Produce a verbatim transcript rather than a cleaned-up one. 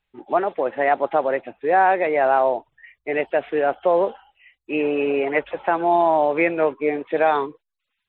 bueno, pues haya apostado por esta ciudad, que haya dado en esta ciudad todo, y en esto estamos viendo quién será